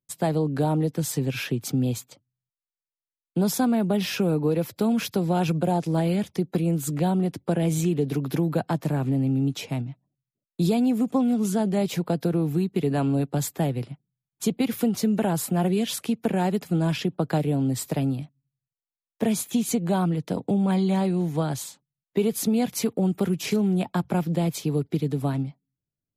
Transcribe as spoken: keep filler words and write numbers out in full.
заставил Гамлета совершить месть. Но самое большое горе в том, что ваш брат Лаэрт и принц Гамлет поразили друг друга отравленными мечами. Я не выполнил задачу, которую вы передо мной поставили. Теперь Фонтинбрас Норвежский правит в нашей покоренной стране. Простите Гамлета, умоляю вас. Перед смертью он поручил мне оправдать его перед вами.